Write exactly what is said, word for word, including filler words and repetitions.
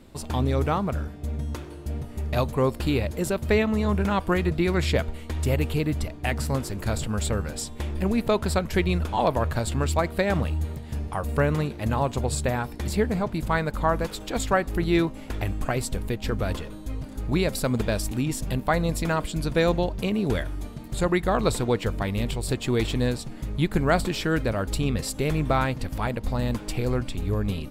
on the odometer. Elk Grove Kia is a family-owned and operated dealership dedicated to excellence in customer service, and we focus on treating all of our customers like family. Our friendly and knowledgeable staff is here to help you find the car that's just right for you and priced to fit your budget. We have some of the best lease and financing options available anywhere. So regardless of what your financial situation is, you can rest assured that our team is standing by to find a plan tailored to your needs.